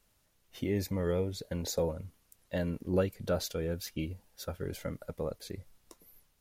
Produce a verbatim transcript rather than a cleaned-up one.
He is morose and sullen, and, like Dostoyevsky, suffers from epilepsy.